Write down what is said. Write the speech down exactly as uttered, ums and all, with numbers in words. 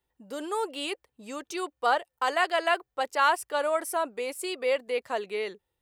दुनू गीत यूट्यूब पर अलग अलग पचास करोड़सँ बेसी बेर देखल गेल।